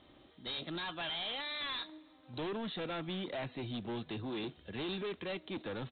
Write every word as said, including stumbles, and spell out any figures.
देखना पड़ेगा। दोनों शराबी ऐसे ही बोलते हुए रेलवे ट्रैक की तरफ